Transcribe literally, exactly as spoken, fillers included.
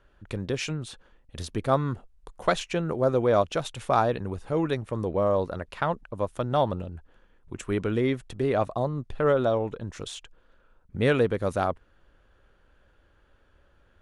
conditions, it has become a question whether we are justified in withholding from the world an account of a phenomenon which we believe to be of unparalleled interest, merely because our